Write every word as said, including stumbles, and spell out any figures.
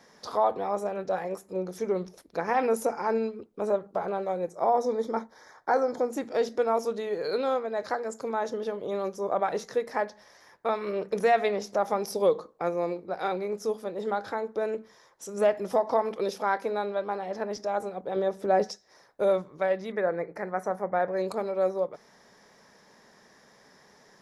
traut mir auch seine da engsten Gefühle und Geheimnisse an, was er bei anderen Leuten jetzt auch so nicht macht. Also im Prinzip, ich bin auch so die, ne, wenn er krank ist, kümmere ich mich um ihn und so, aber ich krieg halt ähm, sehr wenig davon zurück. Also im, im Gegenzug, wenn ich mal krank bin, was selten vorkommt und ich frage ihn dann, wenn meine Eltern nicht da sind, ob er mir vielleicht, äh, weil die mir dann kein Wasser vorbeibringen können oder so,